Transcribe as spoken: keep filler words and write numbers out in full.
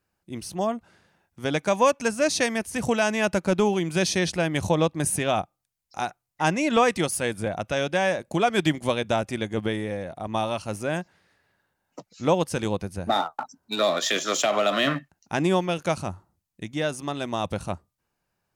עם שמאל, ולקוות לזה שהם יצליחו להניע את הכדור עם זה שיש להם יכולות מסירה. אני לא הייתי עושה את זה. אתה יודע, כולם יודעים כבר את דעתי לגבי uh, המערך הזה. לא רוצה לראות את זה. מה? לא, שיש שלושה בלמים? אני אומר ככה, הגיע הזמן למהפכה.